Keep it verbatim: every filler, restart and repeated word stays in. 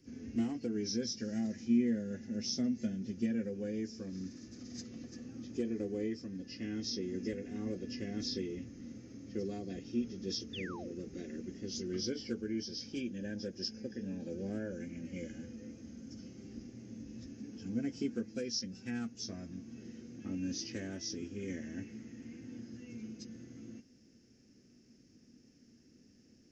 mount the resistor out here or something to get it away from to get it away from the chassis, or get it out of the chassis to allow that heat to dissipate a little bit better, because the resistor produces heat and it ends up just cooking all the wiring in here. So I'm going to keep replacing caps on on this chassis here.